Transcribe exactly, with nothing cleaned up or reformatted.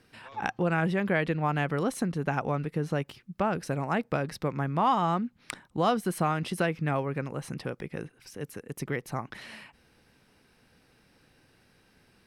uh, when I was younger, I didn't want to ever listen to that one because, like, bugs. I don't like bugs. But my mom loves the song. She's like, no, we're going to listen to it because it's it's a great song.